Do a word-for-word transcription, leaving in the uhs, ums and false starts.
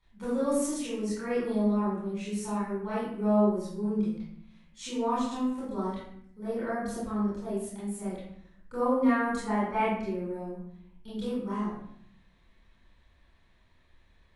The little sister was greatly alarmed when she saw her white roe was wounded. She washed off the blood, laid herbs upon the place, and said, "Go now to thy bed, dear roe, and get well."